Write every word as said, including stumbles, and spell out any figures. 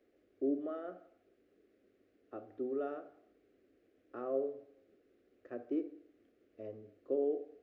Umar Abdullah Al Khatib and Goh